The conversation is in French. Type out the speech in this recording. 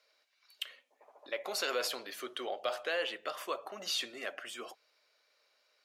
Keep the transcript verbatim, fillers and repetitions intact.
La conservation des photos en partage est parfois conditionnée à plusieurs